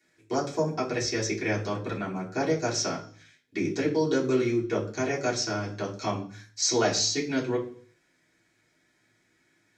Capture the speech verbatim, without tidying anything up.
platform apresiasi kreator bernama Karya Karsa di w w w dot karyakarsa dot com slash signetwork.